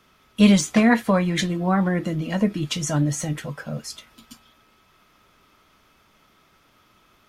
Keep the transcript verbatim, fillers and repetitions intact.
It is therefore usually warmer than the other beaches on the Central Coast.